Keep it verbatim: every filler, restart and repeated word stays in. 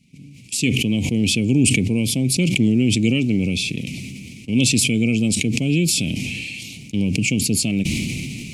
все, кто находимся в Русской Православной Церкви, мы являемся гражданами России. У нас есть своя гражданская позиция, вот, причем социальная.